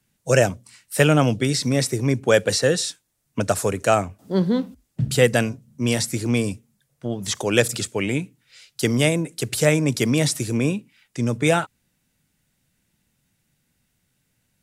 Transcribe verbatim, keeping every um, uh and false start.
Ωραία. Θέλω να μου πεις μια στιγμή που έπεσες, μεταφορικά. Mm-hmm. Ποια ήταν μια στιγμή που δυσκολεύτηκες πολύ και, μια είναι, και ποια είναι και μια στιγμή την οποία